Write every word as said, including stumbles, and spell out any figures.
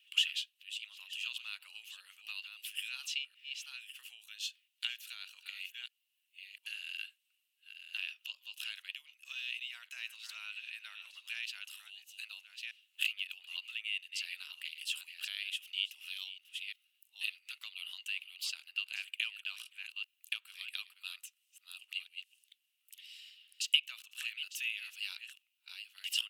proces. Dus iemand enthousiast maken over een bepaalde configuratie. Vervolgens uitvragen, oké, okay, uh, uh, nou ja, wat, wat ga je ermee doen uh, in een jaar tijd als het ware. En daar dan een prijs uitgerold. En dan ja, ging je de onderhandelingen in en zei je, nou oké, okay, dit is een goede prijs of niet, of wel. En dan kwam daar een handtekening op staan. En dat eigenlijk elke dag, elke week, elke maand opnieuw. Dus ik dacht op een gegeven moment na twee jaar van ja, dit is gewoon